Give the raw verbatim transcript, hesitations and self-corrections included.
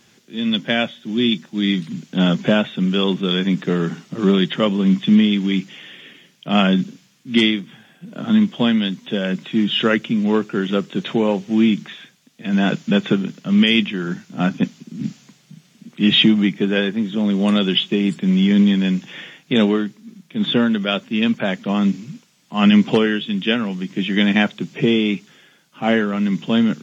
In the past week, we've uh, passed some bills that I think are, are really troubling to me. We uh, gave unemployment uh, to striking workers up to twelve weeks, and that that's a, a major uh, th- issue because I think there's only one other state in the union, and you know we're concerned about the impact on on employers in general because you're going to have to pay higher unemployment